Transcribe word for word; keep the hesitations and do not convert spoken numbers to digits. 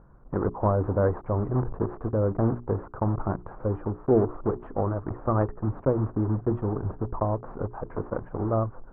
It requires a very strong impetus to go against this compact social force which on every side constrains the individual into the paths of heterosexual love,